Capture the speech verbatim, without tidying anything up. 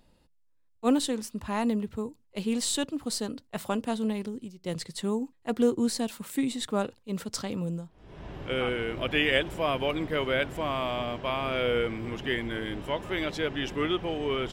Undersøgelsen peger nemlig på, at hele sytten procent af frontpersonalet i de danske tog er blevet udsat for fysisk vold inden for tre måneder. Øh, og det er alt fra, volden kan jo være alt fra bare øh, måske en, en fuckfinger til at blive spyttet på, øh,